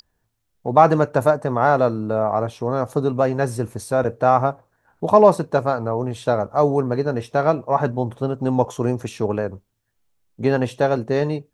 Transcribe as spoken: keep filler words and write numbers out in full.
وبعد ما اتفقت معاه على ال- على الشغلانه، فضل بقى ينزل في السعر بتاعها. وخلاص اتفقنا ونشتغل. اول ما جينا نشتغل راحت بنطتين اتنين مكسورين في الشغلانه. جينا نشتغل تاني.